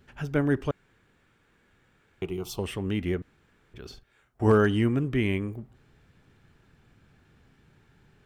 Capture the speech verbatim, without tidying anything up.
has been replaced by a of social media pages, where a human being